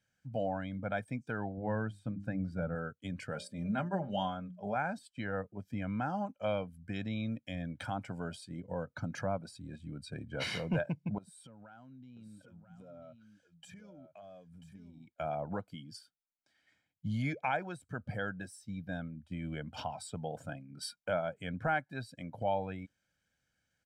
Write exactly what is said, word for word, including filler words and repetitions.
boring, but I think there were some things that are interesting. Number one, last year, with the amount of bidding and controversy, or controversy, as you would say, Jethro, that was surrounding, surrounding the two of the uh, rookies, you, I was prepared to see them do impossible things uh, in practice and quality.